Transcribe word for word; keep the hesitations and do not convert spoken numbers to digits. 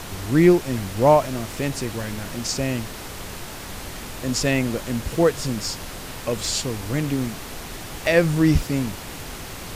real and raw and authentic right now, and saying and saying the importance of surrendering everything